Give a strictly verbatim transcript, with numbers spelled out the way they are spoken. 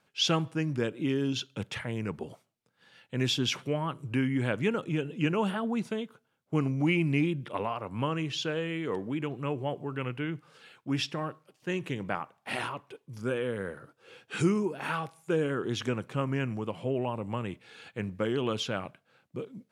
something that is attainable. And it says, what do you have? You know, you, you know how we think when we need a lot of money, say, or we don't know what we're going to do? We start thinking about out there. Who out there is going to come in with a whole lot of money and bail us out? But